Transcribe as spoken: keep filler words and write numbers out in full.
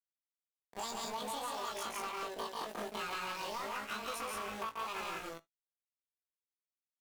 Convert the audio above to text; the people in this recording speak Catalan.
La independència de la Catalunya, la regió, antes es un